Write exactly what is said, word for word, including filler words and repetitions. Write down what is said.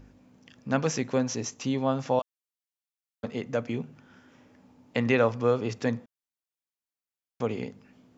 number sequence is T one four eight W and date of birth is twenty forty eight